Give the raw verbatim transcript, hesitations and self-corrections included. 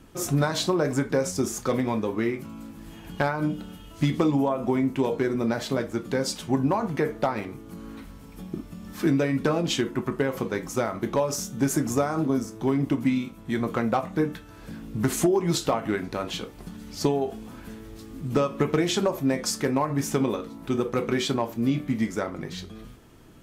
This national exit test is coming on the way, and people who are going to appear in the national exit test would not get time in the internship to prepare for the exam, because this exam is going to be, you know, conducted before you start your internship. So the preparation of NEXT cannot be similar to the preparation of NEET P G examination.